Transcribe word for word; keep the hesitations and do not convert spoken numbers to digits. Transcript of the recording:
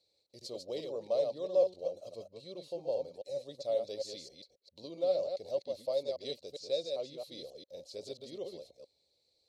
It's a way to remind your loved one of a beautiful moment every time they see it. Blue Nile can help you find the gift that says how you feel and says it beautifully.